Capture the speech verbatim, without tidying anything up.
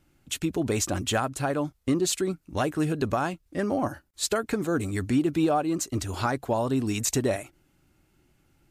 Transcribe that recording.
people based on job title, industry, likelihood to buy, and more. Start converting your B two B audience into high-quality leads today.